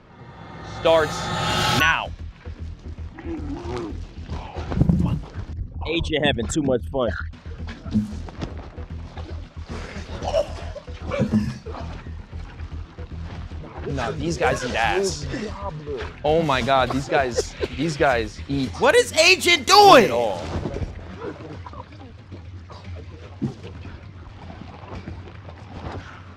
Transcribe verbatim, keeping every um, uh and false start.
starts now. Agent having too much fun. No, these guys eat ass. Oh my God, these guys, these guys eat. What is Agent doing? At all.